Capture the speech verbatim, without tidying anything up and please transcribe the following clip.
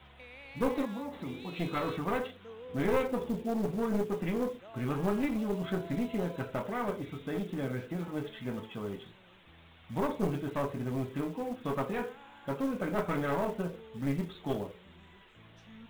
Доктор Броксон, очень хороший врач, но, вероятно, в ту пору воин и патриот, превозмогли в него душе целителя, костоправа и составителя растерзанных членов человечества. Броксон записался рядовым стрелком в тот отряд, который тогда формировался вблизи Пскова.